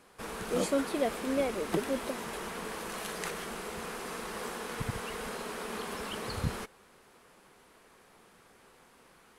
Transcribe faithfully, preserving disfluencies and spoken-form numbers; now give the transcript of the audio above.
J'ai senti la fumée, elle est dégoûtante.